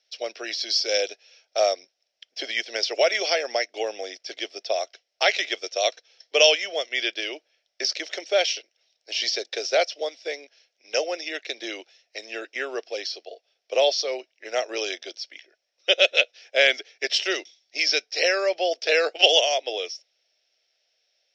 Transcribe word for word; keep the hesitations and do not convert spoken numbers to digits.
one priest who said um, to the youth minister, why do you hire Mike Gormley to give the talk? I could give the talk, but all you want me to do is give confession. And she said, because that's one thing no one here can do, and you're irreplaceable. But also, you're not really a good speaker. And it's true. He's a terrible, terrible homilist.